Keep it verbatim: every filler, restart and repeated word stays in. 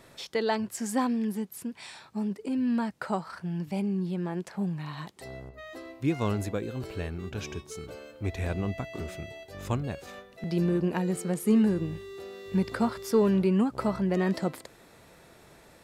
lang zusammensitzen und immer kochen, wenn jemand Hunger hat. Wir wollen sie bei ihren Plänen unterstützen. Mit Herden und Backöfen von Neff. Die mögen alles, was sie mögen. Mit Kochzonen, die nur kochen, wenn ein Topf